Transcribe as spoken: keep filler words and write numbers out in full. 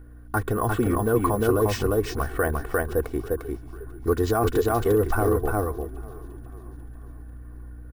I can offer, I can you, offer no you consolation, no consolation, my friend, my friend, said he, said he. Your disaster is irreparable.